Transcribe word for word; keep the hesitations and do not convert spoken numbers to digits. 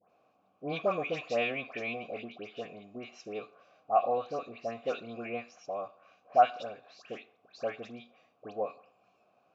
Information sharing, training, education in this field are also essential ingredients for such a strict strategy to work.